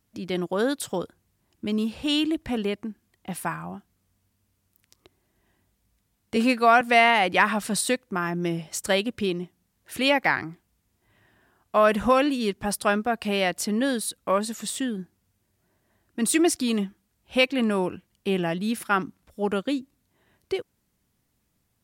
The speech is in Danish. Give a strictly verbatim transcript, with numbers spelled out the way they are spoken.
i den røde tråd, men i hele paletten af farver. Det kan godt være, at jeg har forsøgt mig med strikkepinde flere gange, og et hul i et par strømper kan jeg til nøds også få syet. Men symaskine, hæklenål eller ligefrem broderi, det